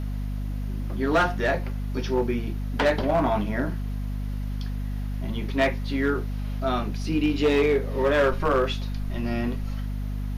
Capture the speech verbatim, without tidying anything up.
your left deck, which will be deck one on here, and you connect it to your um, C D J or whatever first, and then